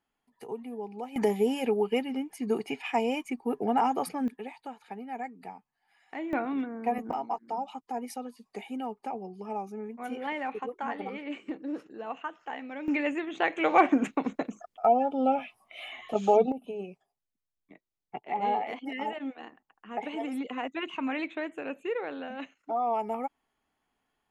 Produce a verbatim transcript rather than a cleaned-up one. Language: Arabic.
تقولي والله ده غير وغير اللي انت دقتيه في حياتك و... وانا قاعده اصلا ريحته هتخليني ارجع. ايوه كانت بقى مقطعه ما... وحاطه عليه سلطه الطحينه وبتاع، والله العظيم يا بنتي والله لو خدت حط لقمه عليه غلط. ايه لو حط عليه مرنج لازم شكله برضه. اه والله. طب بقول لك ايه، انا احنا احنا لازم. هتروحي احنا لسه. تقلي- هتروحي تحمري لك شويه صراصير ولا؟ اه انا هروح